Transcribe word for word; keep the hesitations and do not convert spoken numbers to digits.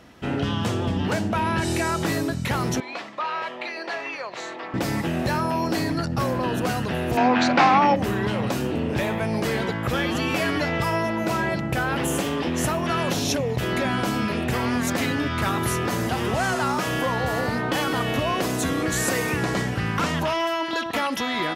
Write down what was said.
We're back up in the country, back in the hills, down in the hollows where the folks are real, living with the crazy and the old wild cats, soda shotgun and coonskin caps. That's where I'm from, and I'm proud to say I'm from the country.